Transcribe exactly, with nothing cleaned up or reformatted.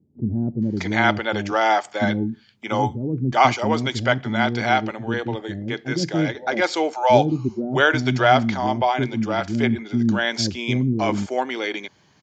can happen at a draft that, you know, gosh, I wasn't expecting that to happen, and we're able to get this guy. I guess overall, where does the draft combine and the draft fit into the grand scheme of formulating